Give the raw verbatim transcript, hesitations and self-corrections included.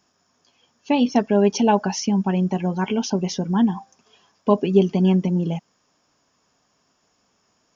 Faith aprovecha la ocasión para interrogarlo sobre su hermana, Pop y el teniente Miller.